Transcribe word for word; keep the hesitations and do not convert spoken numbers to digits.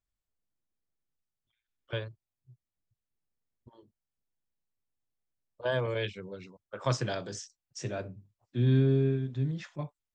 Ouais. Ouais, ouais, ouais, je vois, je vois. Je crois que c'est la, bah, c'est c'est la deux demi, je crois.